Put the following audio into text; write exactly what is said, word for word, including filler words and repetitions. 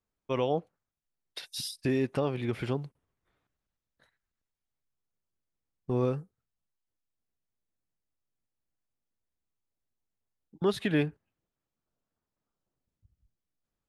Valorant, c'est éteint avec League of Legends. Ouais. Moi, ce qu'il est.